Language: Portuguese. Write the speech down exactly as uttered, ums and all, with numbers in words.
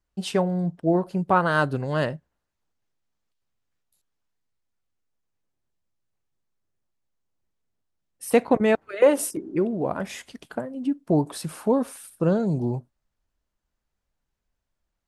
é um porco empanado, não é? Você comeu esse? Eu acho que é carne de porco. Se for frango.